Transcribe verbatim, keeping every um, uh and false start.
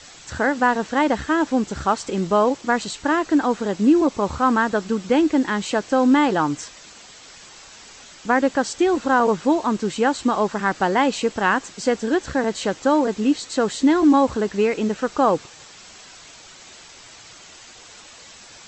waren vrijdagavond te gast in Bo, waar ze spraken over het nieuwe programma dat doet denken aan Château Meiland. Waar de kasteelvrouwen vol enthousiasme over haar paleisje praat, zet Rutger het château het liefst zo snel mogelijk weer in de verkoop.